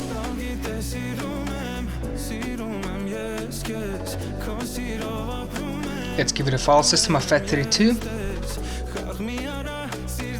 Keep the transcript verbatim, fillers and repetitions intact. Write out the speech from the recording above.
Tam gite sirumem, sirumem, yes, yes. Let's give it a file system of FAT thirty-two.